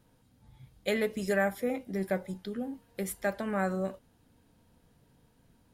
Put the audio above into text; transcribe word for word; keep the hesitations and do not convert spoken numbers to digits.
El epígrafe del capítulo está tomado